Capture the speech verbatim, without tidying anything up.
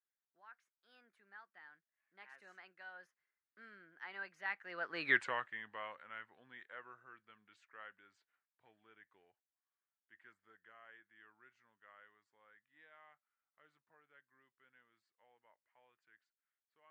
walks into Meltdown next As... to him and goes, mm, I know exactly what league you're talking about, and I've only ever heard them described as political. Because the guy, the original guy was like, yeah, I was a part of that group, and it was all about politics. So I'm